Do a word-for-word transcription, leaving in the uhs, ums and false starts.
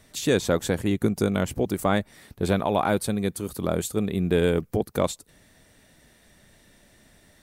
Yes, zou ik zeggen, je kunt uh, naar Spotify. Daar zijn alle uitzendingen terug te luisteren in de podcast